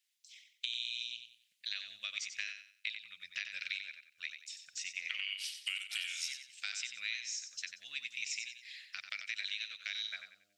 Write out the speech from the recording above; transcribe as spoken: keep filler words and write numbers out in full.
Y la U va a visitar el Monumental de River Plate. Así que fácil, fácil no es, va a ser muy difícil. Aparte de la liga local, la U